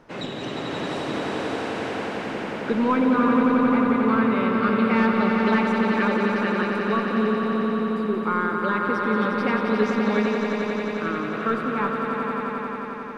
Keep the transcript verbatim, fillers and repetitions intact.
Good morning, everyone, and on behalf of Black Student Outreach, I'd like to welcome you to our Black History Month chapel this morning. Um, first, we have